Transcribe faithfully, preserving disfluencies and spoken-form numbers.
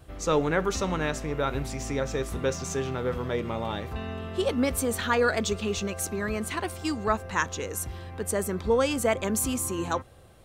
So whenever someone asks me about M C C, I say it's the best decision I've ever made in my life. He admits his higher education experience had a few rough patches, but says employees at M C C helped